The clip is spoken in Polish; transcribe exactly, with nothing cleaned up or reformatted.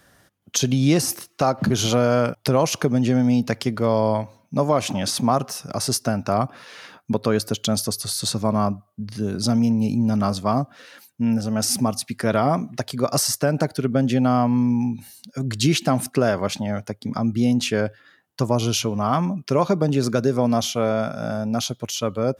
Czyli jest tak, że troszkę będziemy mieli takiego, no właśnie, smart asystenta, bo to jest też często stosowana zamiennie inna nazwa, zamiast smart speakera, takiego asystenta, który będzie nam gdzieś tam w tle, właśnie w takim ambiencie towarzyszył nam, trochę będzie zgadywał nasze, nasze potrzeby.